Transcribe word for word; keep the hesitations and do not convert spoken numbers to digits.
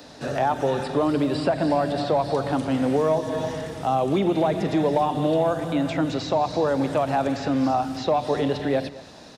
Apple, it's grown to be the second largest software company in the world. Uh, we would like to do a lot more in terms of software, and we thought having some uh, software industry experts